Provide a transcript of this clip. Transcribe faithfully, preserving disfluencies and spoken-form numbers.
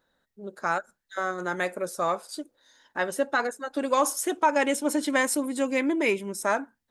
no caso, na, na Microsoft. Aí você paga a assinatura igual você pagaria se você tivesse o videogame mesmo, sabe?